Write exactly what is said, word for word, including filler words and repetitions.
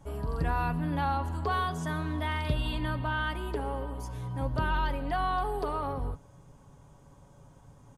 They would have enough the world someday. Nobody knows, nobody knows.